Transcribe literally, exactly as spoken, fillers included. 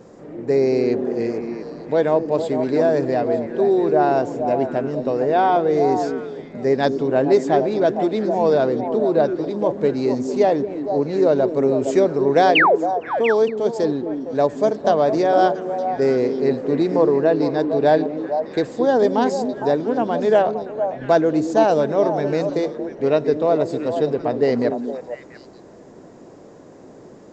de eh, bueno, posibilidades de aventuras, de avistamiento de aves, de naturaleza viva, turismo de aventura, turismo experiencial unido a la producción rural. Todo esto es el, la oferta variada del turismo rural y natural, que fue además de alguna manera valorizado enormemente durante toda la situación de pandemia.